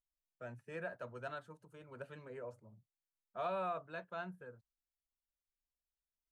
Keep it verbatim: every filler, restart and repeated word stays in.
بانثيرا؟ طب وده انا شفته فين؟ وده فيلم ايه اصلا؟ اه، بلاك بانثر.